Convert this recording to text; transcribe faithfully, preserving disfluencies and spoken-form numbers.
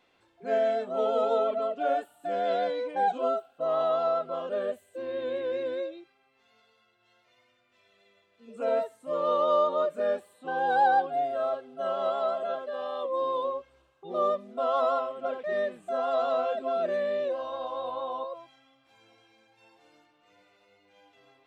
Leono desse che già fama dessi zesso zesso li annara navo umma che zagoria